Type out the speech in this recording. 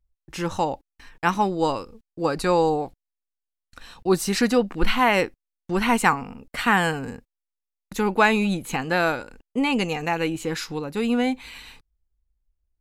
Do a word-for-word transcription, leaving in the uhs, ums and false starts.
之后，然后我我就我其实就不太不太想看就是关于以前的那个年代的一些书了，就因为